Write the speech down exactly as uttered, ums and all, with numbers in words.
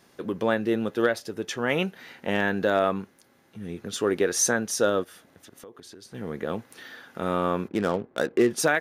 it would blend in with the rest of the terrain, and um, you know, you can sort of get a sense of, if it focuses, there we go, um, you know, it's actually